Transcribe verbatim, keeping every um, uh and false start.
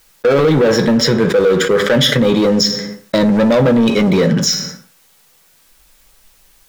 Early residents of the village were French Canadians and Menominee Indians.